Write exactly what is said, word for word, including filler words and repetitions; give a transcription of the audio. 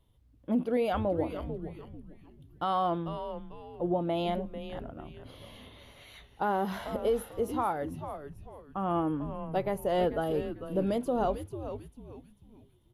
And three, I'm a woman. Um, a woman. I don't know. Uh, it's it's hard. Um, like I said, like the mental health